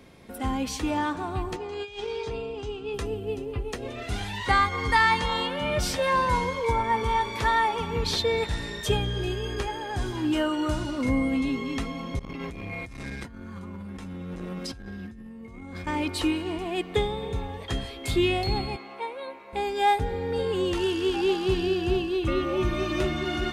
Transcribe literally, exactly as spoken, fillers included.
在小雨里，淡淡一笑，我俩开始建立了友谊。到如今，我还觉得甜蜜。